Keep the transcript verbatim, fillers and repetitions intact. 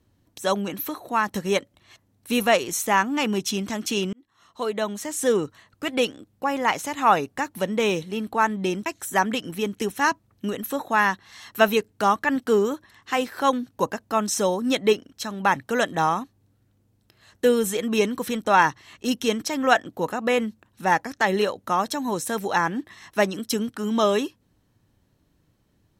do ông Nguyễn Phước Khoa thực hiện. Vì vậy, sáng ngày mười chín tháng chín, Hội đồng xét xử quyết định quay lại xét hỏi các vấn đề liên quan đến cách giám định viên tư pháp Nguyễn Phước Khoa và việc có căn cứ hay không của các con số nhận định trong bản kết luận đó. Từ diễn biến của phiên tòa, ý kiến tranh luận của các bên và các tài liệu có trong hồ sơ vụ án và những chứng cứ mới